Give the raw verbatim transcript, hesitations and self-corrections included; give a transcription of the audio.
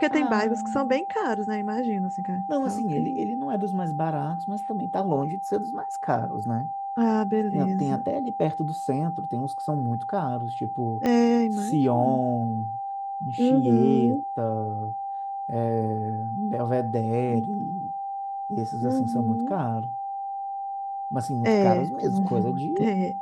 Porque tem bairros que são Ah, bem caros, né? Imagino, assim, cara. não, Então assim, ele, tem. ele não é dos mais baratos, mas também tá longe de ser dos mais caros, né? Ah, Tem, tem beleza. até ali perto do centro, tem uns que são muito caros, tipo É, imagino. Sion, Uhum, Anchieta, é, Belvedere, esses assim são muito uhum. caros. Mas assim, muito caros É, mesmo, coisa de é.